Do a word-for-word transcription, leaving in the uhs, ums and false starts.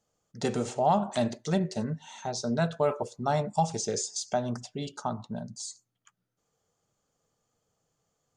DeBevois and Plimpton has a network of nine offices spanning three continents.